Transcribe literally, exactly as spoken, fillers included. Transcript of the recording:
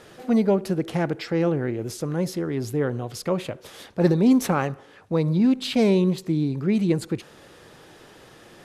When you go to the Cabot Trail area, there's some nice areas there in Nova Scotia. But in the meantime, when you change the ingredients, which